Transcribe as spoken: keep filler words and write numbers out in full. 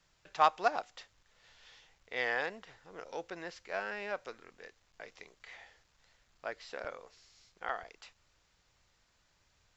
top left. And I'm going to open this guy up a little bit, I think, like so. All right.